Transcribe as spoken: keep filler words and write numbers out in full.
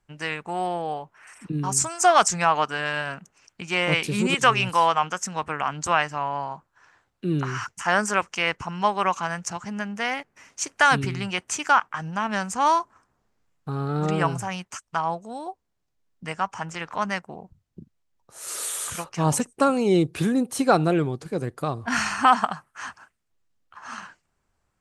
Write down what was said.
만들고, 아, 음, 순서가 중요하거든. 이게 맞지, 순서 인위적인 거 중요하지. 남자친구가 별로 안 좋아해서, 아, 음, 자연스럽게 밥 먹으러 가는 척 했는데, 식당을 빌린 음, 게 티가 안 나면서, 우리 아, 영상이 탁 나오고, 내가 반지를 꺼내고, 그렇게 아, 하고 싶어. 색당이 빌린 티가 안 나려면 어떻게 해야 될까?